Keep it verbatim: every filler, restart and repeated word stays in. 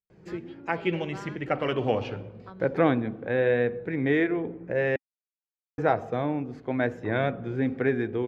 aqui no município de Catolé do Rocha? Petrônio, é, primeiro, é, a organização dos comerciantes, dos empreendedores,